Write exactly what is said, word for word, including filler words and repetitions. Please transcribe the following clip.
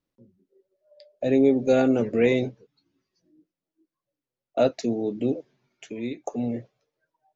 ariwe bwana brian atwood turi kumwe